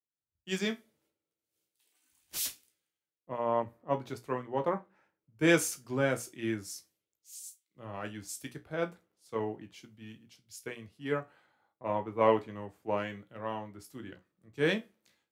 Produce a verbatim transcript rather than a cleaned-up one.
Easy. Uh, I'll be just throwing water. This glass is, uh, I use sticky pad, so it should be it should be staying here uh, without, you know, flying around the studio. Okay.